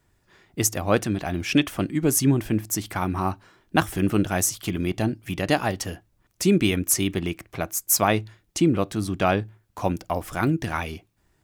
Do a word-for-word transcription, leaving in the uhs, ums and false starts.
ist er heute mit einem Schnitt von über siebenundfünfzig Kilometer pro Stunde nach fünfunddreißig Kilometern wieder der alte. Team B M C belegt Platz zwei, Team Lotto Soudal kommt auf Rang drei.